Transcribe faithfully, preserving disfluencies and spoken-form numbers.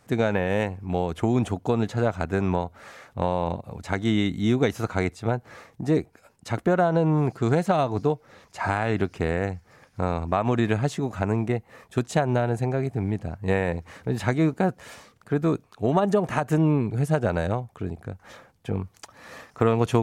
간에 뭐 좋은 조건을 찾아가든 뭐, 어, 자기 이유가 있어서 가겠지만 이제 작별하는 그 회사하고도 잘 이렇게 어, 마무리를 하시고 가는 게 좋지 않나 하는 생각이 듭니다. 예. 자기가 그래도 오만 정 다 든 회사잖아요. 그러니까 좀 그런 거 좋